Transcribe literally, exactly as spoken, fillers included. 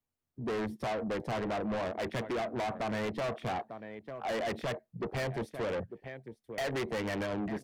They're, talk, they're talking about it more. I checked the Locked On N H L chat. I, I checked the Panthers Twitter. Everything, and I'm just